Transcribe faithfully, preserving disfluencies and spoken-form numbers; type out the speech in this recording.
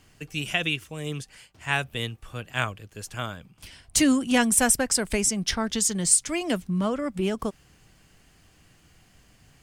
like the heavy flames have been put out at this time. Two young suspects are facing charges in a string of motor vehicle